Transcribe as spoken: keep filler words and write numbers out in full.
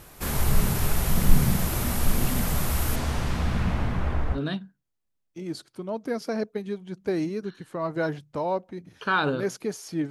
Né? Isso, que tu não tenha se arrependido de ter ido, que foi uma viagem top, Cara, inesquecível.